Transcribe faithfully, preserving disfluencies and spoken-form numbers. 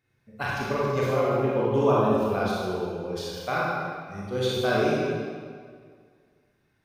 Εντάξει, η πρώτη διαφορά που βλέπω dual end flash στο S επτά, ε, το S επτά e